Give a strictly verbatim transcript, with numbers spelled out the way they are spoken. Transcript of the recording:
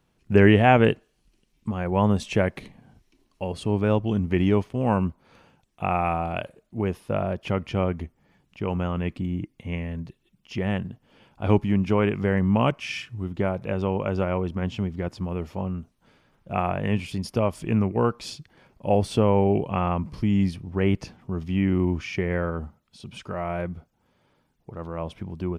there you have it. My wellness check, also available in video form, uh, with uh, Chug Chug, Joe Malinicki, and Jen. I hope you enjoyed it very much. We've got, as as I always mention, we've got some other fun uh, and interesting stuff in the works. Also, um, please rate, review, share, subscribe, whatever else people do with